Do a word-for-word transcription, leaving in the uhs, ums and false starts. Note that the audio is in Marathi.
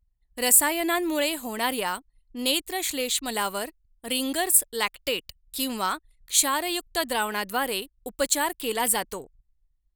रसायनांमुळे होणाऱ्या नेत्रश्लेष्मलावर रिंगर्स लॅक्टेट किंवा क्षारयुक्त द्रावणाद्वारे उपचार केला जातो.